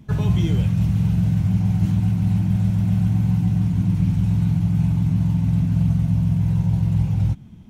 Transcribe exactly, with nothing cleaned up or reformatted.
Turbo Buick.